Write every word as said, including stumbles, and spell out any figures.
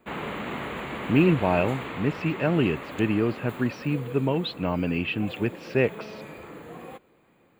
Meanwhile, Missy Elliott's videos have received the most nominations with six.